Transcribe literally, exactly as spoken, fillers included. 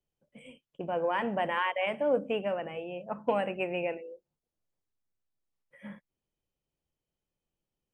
कि भगवान बना रहे हैं तो उसी का बनाइए और किसी का नहीं।